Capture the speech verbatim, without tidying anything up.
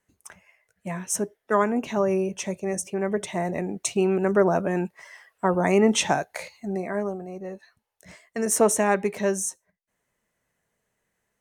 Yeah, so Ron and Kelly check in as team number ten, and team number eleven are Ryan and Chuck, and they are eliminated. And it's so sad because